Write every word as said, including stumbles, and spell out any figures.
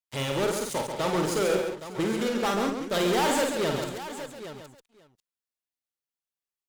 हे वर्स सोंपता म्हणसर बिल्डींग बांदून तयार जातली आमची.